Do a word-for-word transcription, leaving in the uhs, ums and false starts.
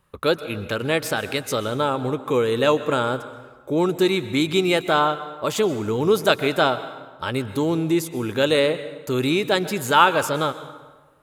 फकत इंटरनॅट सारकें चलना म्हूण कळयल्या उपरांत कोण तरी बेगीन येता अशें उलोवनूच दाखयता आनी दोन दीस उलगले तरीय तांची जाग आसना.